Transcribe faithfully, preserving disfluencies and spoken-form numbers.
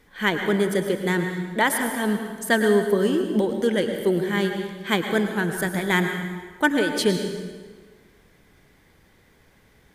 Hải quân Nhân dân Việt Nam đã sang thăm, giao lưu với Bộ Tư lệnh Vùng hai Hải quân Hoàng gia Thái Lan. Quan hệ truyền